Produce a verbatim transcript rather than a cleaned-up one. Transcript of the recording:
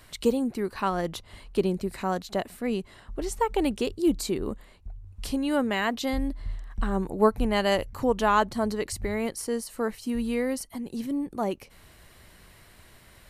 getting through college, getting through college debt-free, what is that going to get you to? Can you imagine um, working at a cool job, tons of experiences for a few years, and even like